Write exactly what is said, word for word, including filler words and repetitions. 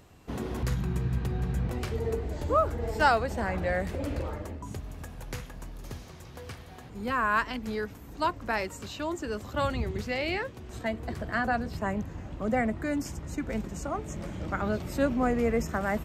Woe, zo, we zijn er. Ja, en hier vlak bij het station zit het Groninger Museum. Het schijnt echt een aanrader te zijn. Moderne kunst, super interessant. Maar omdat het zo mooi weer is, gaan wij